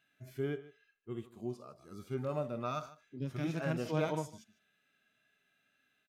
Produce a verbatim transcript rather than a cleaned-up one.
Phil wirklich großartig. Also Phil Neumann danach, das für mich einer der stärksten.